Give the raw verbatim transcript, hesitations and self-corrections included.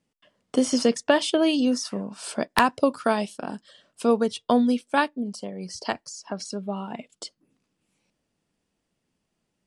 This is especially useful for Apocrypha, for which only fragmentary texts have survived.